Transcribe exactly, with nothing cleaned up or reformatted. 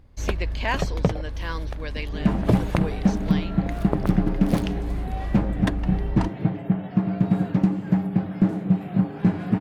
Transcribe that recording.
See the castles in the towns where they live, the boy explained.